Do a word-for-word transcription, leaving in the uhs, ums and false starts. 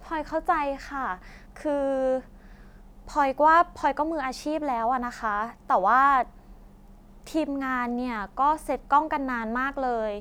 พลอยเข้าใจค่ะคือพลอยว่าพลอยก็มืออาชีพแล้วอะนะคะแต่ว่าทีมงานเนี่ยก็เซตกล้องกันนานมากเลย